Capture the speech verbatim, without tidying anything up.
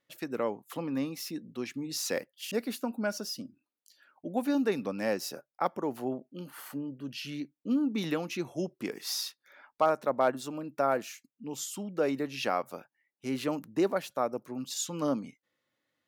Federal Fluminense dois mil e sete. E a questão começa assim. O governo da Indonésia aprovou um fundo de um bilhão de rúpias para trabalhos humanitários no sul da ilha de Java, região devastada por um tsunami.